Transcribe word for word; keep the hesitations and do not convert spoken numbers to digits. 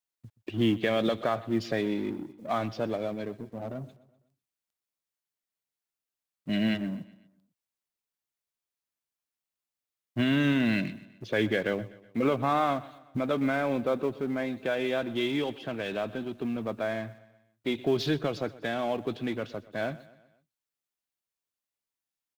ठीक है, मतलब काफी सही आंसर लगा मेरे को तुम्हारा। हम्म। हम्म, सही कह रहे हो। मतलब हाँ, मतलब मैं होता तो फिर मैं क्या है यार, यही ऑप्शन रह जाते हैं जो तुमने बताए हैं कि कोशिश कर सकते हैं और कुछ नहीं कर सकते हैं।